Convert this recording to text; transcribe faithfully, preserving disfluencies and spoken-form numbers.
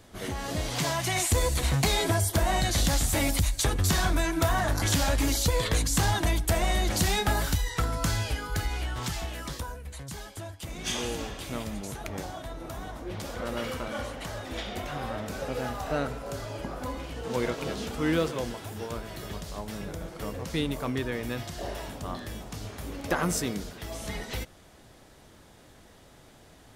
그냥 뭐 이렇게 따단딴 뭐 이렇게 돌려서 막 뭐가 이렇게 막 나오는 그런 카페인이 감비되어 있는 아, 댄스입니다.